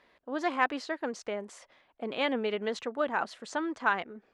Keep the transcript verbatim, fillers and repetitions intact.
It was a happy circumstance, and animated Mister Woodhouse for some time.